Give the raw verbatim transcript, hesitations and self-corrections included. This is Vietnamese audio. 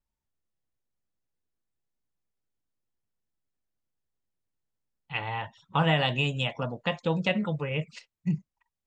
À, hóa ra là nghe nhạc là một cách trốn tránh công việc.